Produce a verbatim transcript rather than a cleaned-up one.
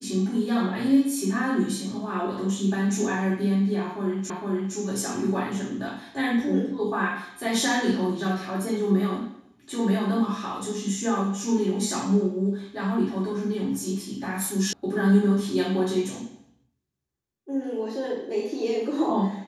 行不一样的吧，因为其他的旅行的话，我都是一般住 Airbnb 啊，或者住或者住个小旅馆什么的。但是徒嗯。步的话，在山里头，你知道条件就没有就没有那么好，就是需要住那种小木屋，然后里头都是那种集体大宿舍。我不知道你有没有体验过这种？嗯，我是没体验过。哦。